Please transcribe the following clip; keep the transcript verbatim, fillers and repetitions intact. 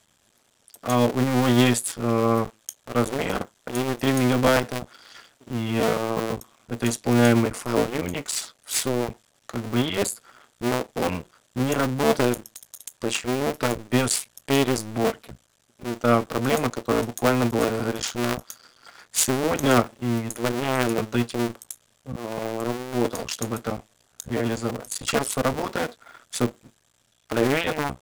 А, У него есть э, размер один и три мегабайта, и э, это исполняемый файл Unix, все как бы есть, но он не работает почему-то без пересборки. Это проблема, которая буквально была решена сегодня, и два дня я над этим э, работал, чтобы это реализовать. Сейчас все работает, все проверено,